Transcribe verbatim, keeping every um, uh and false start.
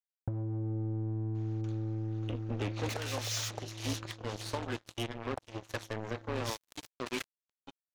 Des comparaisons statistiques ont, semble-t-il, motivé certaines incohérences historiques